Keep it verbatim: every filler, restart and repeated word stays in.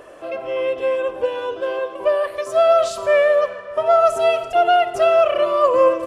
Wie den Wellen, welches er spielt, was ich der Lektor und